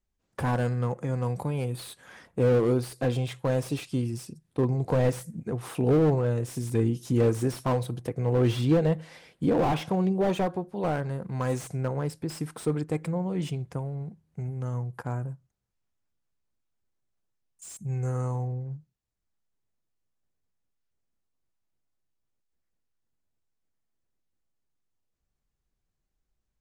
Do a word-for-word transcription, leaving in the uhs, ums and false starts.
Cara, não, eu não conheço. Eu, eu- a gente conhece, acho que todo mundo conhece o Flow, né, esses daí que às vezes falam sobre tecnologia, né? E eu acho que é um linguajar popular, né? Mas não é específico sobre tecnologia, então não, cara. Não.